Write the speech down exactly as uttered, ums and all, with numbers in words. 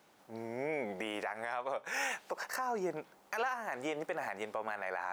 อืมดีจังครับข้าวเย็นแล้วอาหารเย็นนี่เป็นอาหารเย็นประมาณไหนล่ะ